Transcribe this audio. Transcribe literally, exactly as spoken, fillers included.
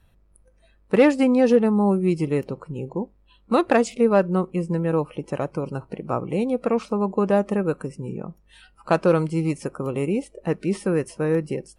Прежде нежели мы увидели эту книгу, мы прочли в одном из номеров литературных прибавлений прошлого года отрывок из нее, в котором девица-кавалерист описывает свое детство.